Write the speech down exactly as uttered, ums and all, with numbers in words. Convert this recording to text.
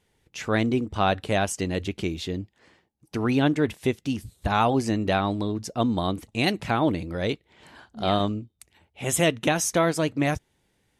trending podcast in education, three hundred fifty thousand downloads a month and counting, right? Yeah. Um, has had guest stars like Matthew